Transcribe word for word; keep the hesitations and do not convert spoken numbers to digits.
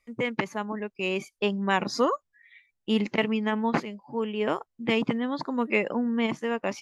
empezamos lo que es en marzo y terminamos en julio. De ahí tenemos como que un mes de vacaciones.